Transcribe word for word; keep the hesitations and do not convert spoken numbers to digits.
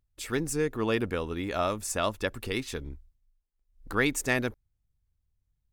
Intrinsic relatability of self-deprecation. Great stand-up